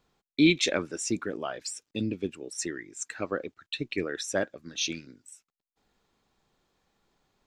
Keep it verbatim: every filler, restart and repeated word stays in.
Each of the Secret Life's individual series cover a particular set of machines.